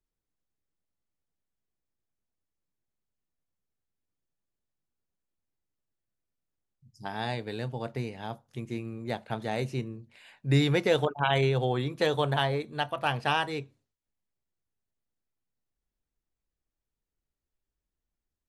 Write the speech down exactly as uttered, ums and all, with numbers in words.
ใช่เป็นเรื่องปกติครับจริงๆอยากทำใจให้ชินดีไม่เจอคนไทยโหยิ่งเจอคนไทยหนักกว่าต่างชาติอีก